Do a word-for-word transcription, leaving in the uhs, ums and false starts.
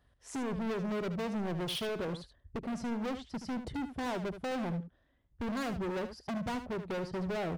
See, he has made a business of his shoulders, because he wished to see too far before him. Behind he looks, and backward goes his way.